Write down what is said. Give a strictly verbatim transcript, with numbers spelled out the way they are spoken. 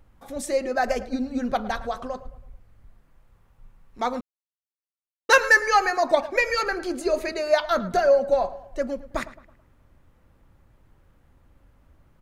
foncé de bagaille une pas d'accord avec l'autre. Même yo même encore, même yo même qui dit au fédéré en dedans encore, t'es bon pas.